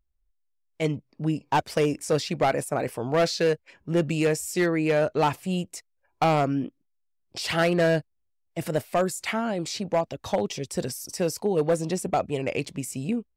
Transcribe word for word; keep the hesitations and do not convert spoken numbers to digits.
And we, I played, so she brought in somebody from Russia, Libya, Syria, Lafitte, um, China. And for the first time, she brought the culture to the, to the school. It wasn't just about being in the H B C U.